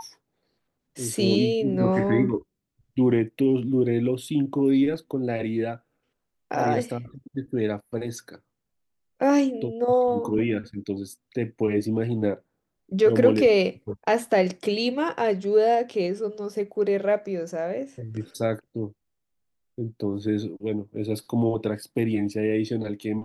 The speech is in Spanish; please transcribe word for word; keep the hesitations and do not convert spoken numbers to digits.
Eso, y Sí, lo que te no. digo, duré, todos, duré los cinco días con la herida, todavía Ay, estaba como si estuviera fresca, ay, todos los cinco no. días, entonces te puedes imaginar Yo lo creo molesto que que fue. hasta el clima ayuda a que eso no se cure rápido, ¿sabes? Exacto. Entonces, bueno, esa es como otra experiencia adicional que